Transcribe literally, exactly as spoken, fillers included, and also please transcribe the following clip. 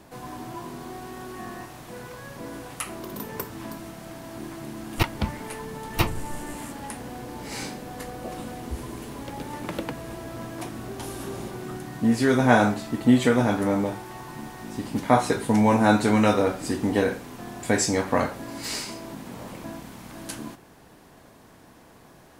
Use your other hand. You can use your other hand, remember. So you can pass it from one hand to another so you can get it facing upright.